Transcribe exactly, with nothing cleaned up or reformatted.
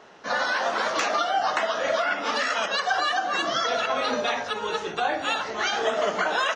Going back towards the boat.